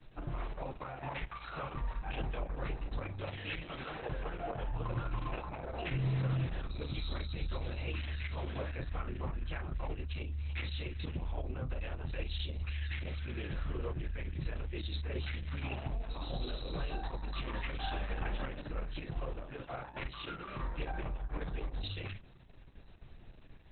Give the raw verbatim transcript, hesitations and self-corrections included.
California king, and shake to a whole nother elevation. Next to the hood of your favorite television station, create a whole nother lane for the generation. I try to kids for the hip hop nation. Get them, rip it, shake.